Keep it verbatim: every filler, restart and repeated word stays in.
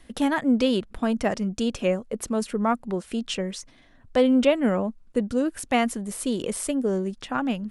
I cannot indeed point out in detail its most remarkable features, but in general, the blue expanse of the sea is singularly charming.